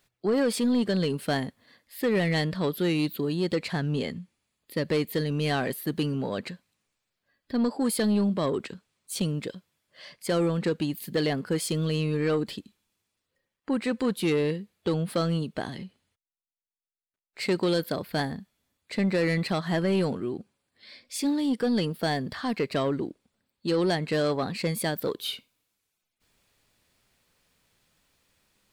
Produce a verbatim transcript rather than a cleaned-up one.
唯有新力跟林范似然然陶醉于昨夜的缠绵，在被子里面耳丝并摸着，他们互相拥抱着，亲着，交融着彼此的两颗心灵与肉体。不知不觉东方已白。吃过了早饭，趁着人潮还未涌入，新力跟林范踏着朝路，游览着往山下走去。